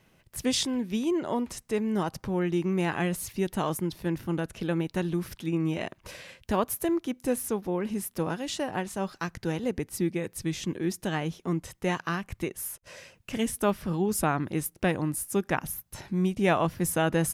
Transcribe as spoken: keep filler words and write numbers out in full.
Zwischen Wien und dem Nordpol liegen mehr als viertausendfünfhundert Kilometer Luftlinie. Trotzdem gibt es sowohl historische als auch aktuelle Bezüge zwischen Österreich und der Arktis. Christoph Rusam ist bei uns zu Gast, Media Officer des